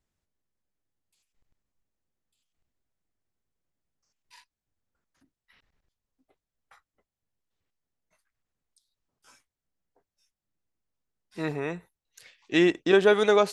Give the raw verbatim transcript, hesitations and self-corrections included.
Uhum. E, e eu já vi um negócio